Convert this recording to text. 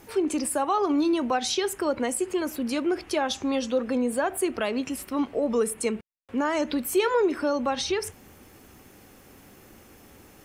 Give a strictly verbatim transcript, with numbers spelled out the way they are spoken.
Интересовало мнение Борщевского относительно судебных тяжб между организацией и правительством области. На эту тему Михаил Борщевский